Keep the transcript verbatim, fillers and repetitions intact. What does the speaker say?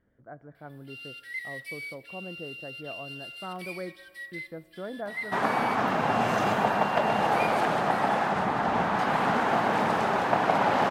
Atlakan Mulife, our social commentator here on Sound Awake, who's just joined us.